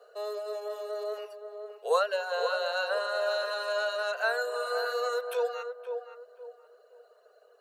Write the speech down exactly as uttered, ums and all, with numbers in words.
ولا أنتم